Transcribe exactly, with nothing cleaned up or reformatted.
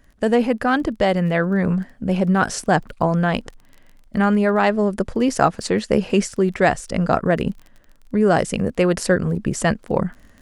Though they had gone to bed in their room, they had not slept all night, and on the arrival of the police officers they hastily dressed and got ready, realizing that they would certainly be sent for.